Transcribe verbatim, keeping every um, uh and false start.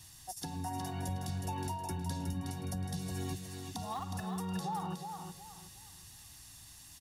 Walk, walk, walk.